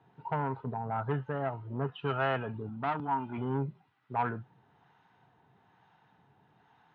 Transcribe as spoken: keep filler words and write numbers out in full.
Entre dans la réserve naturelle de Bawangling dans le